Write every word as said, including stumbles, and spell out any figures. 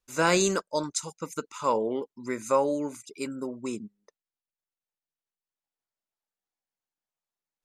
vane on top of the pole revolved in the wind.